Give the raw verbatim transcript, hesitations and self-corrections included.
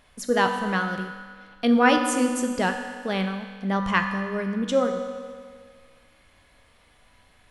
without formality, and white suits of duck, flannel, and alpaca were in the majority.